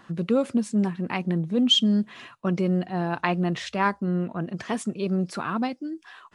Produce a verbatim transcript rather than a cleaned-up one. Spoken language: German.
Bedürfnissen, nach den eigenen Wünschen und den äh, eigenen Stärken und Interessen eben zu arbeiten